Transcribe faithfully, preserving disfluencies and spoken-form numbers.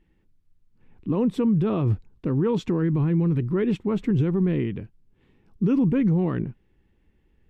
Lonesome Dove, the real story behind one of the greatest westerns ever made. Little Bighorn,